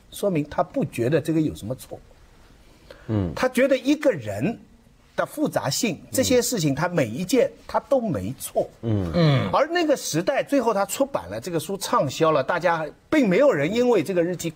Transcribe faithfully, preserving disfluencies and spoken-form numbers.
说明他不觉得这个有什么错。嗯，他觉得一个人的复杂性，这些事情他每一件他都没错。嗯嗯。而那个时代最后他出版了这个书，畅销了，大家并没有人因为这个日记